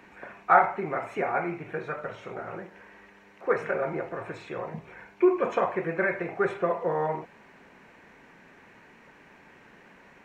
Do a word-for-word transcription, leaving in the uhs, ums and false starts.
Arti marziali, difesa personale. Questa è la mia professione. Tutto ciò che vedrete in questo... Oh,